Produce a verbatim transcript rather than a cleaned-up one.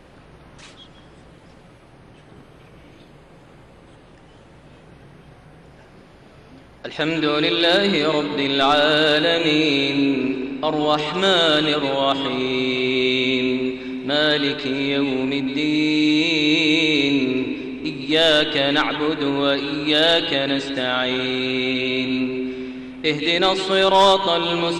الحمد لله رب العالمين الرحمن الرحيم مالك يوم الدين إياك نعبد وإياك نستعين اهدنا الصراط المستقيم